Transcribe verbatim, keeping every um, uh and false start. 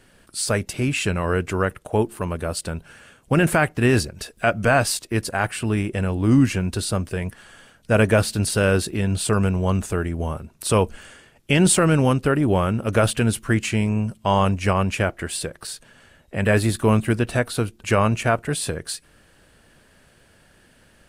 citation or a direct quote from Augustine, when in fact it isn't. At best, it's actually an allusion to something that Augustine says in Sermon one thirty-one. So in Sermon one thirty-one, Augustine is preaching on John chapter six. And as he's going through the text of John chapter six,